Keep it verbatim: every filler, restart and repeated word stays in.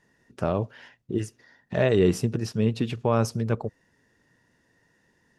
e tal. E, é, e aí simplesmente, tipo, as minas